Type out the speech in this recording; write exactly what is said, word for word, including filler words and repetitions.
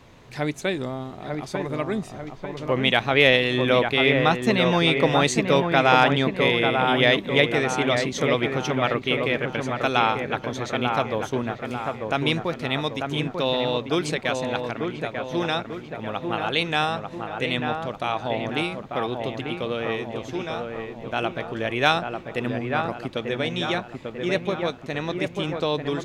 ¿Qué habéis traído a, a favor de la provincia? Pues mira, Javier, pues lo mira, que Javier, más tenemos y como éxito cada año, que, y, hay, y hay que decirlo así, son los bizcochos marroquíes que representan la, las concesionistas de Osuna. También pues tenemos distintos dulces que hacen las carmelitas de Osuna, como las magdalenas, tenemos tortas ajonjolí, productos típicos de, de Osuna, da la peculiaridad, tenemos unos rosquitos de vainilla y después pues tenemos distintos dulces